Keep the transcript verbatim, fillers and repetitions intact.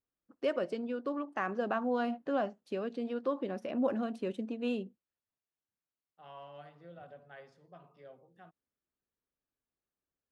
tiếp ở trên YouTube lúc tám giờ ba mươi, tức là chiếu ở trên YouTube thì nó sẽ muộn hơn chiếu trên ti vi. Ờ, hình như là đợt này Sú Bằng Kiều cũng tham